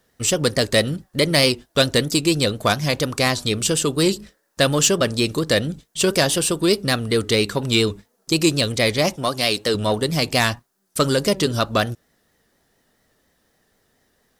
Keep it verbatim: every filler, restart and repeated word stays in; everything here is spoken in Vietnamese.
Xác bình toàn tỉnh, đến nay toàn tỉnh chỉ ghi nhận khoảng hai trăm ca nhiễm sốt xuất huyết. Tại một số bệnh viện của tỉnh, số ca sốt xuất huyết nằm điều trị không nhiều, chỉ ghi nhận rải rác mỗi ngày từ một đến hai ca. Phần lớn các trường hợp bệnh